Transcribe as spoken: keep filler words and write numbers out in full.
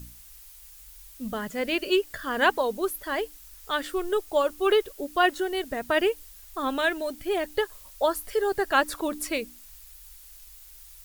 বাজারের এই খারাপ অবস্থায় আসন্ন কর্পোরেট উপার্জনের ব্যাপারে আমার মধ্যে একটা অস্থিরতা কাজ করছে।